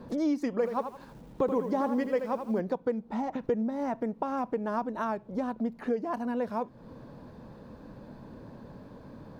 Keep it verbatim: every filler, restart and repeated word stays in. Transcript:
ยี่สิบเลยครับประดุจญาติมิตรเลยครับเหมือนกับเป็นแพะเป็นแม่เป็นป้าเป็นน้าเป็นอาญาติมิตรเครือญาติทั้งนั้นเลยครับ